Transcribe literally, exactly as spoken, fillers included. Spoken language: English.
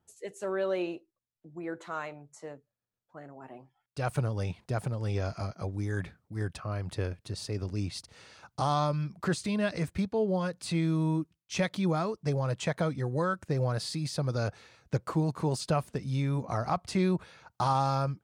it's a really weird time to plan a wedding. Definitely, definitely a, a, a weird, weird time to to say the least. Um, Christina, if people want to check you out, they want to check out your work, they want to see some of the the cool, cool stuff that you are up to. Um,